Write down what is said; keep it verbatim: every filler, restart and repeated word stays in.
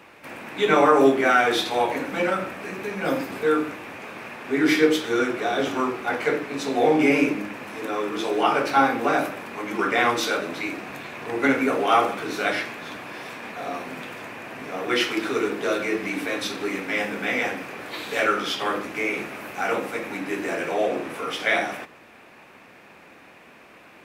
You know, our old guys talking, I mean, our, they, you know, their leadership's good. Guys were, I kept, it's a long game. You know, there was a lot of time left when you were down seventeen. There were going to be a lot of possessions. Um, you know, I wish we could have dug in defensively and man-to-man better to start the game. I don't think we did that at all in the first half.